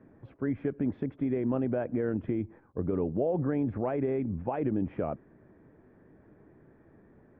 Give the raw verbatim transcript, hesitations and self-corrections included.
Free shipping, sixty day money-back guarantee, or go to Walgreens Rite Aid Vitamin Shop.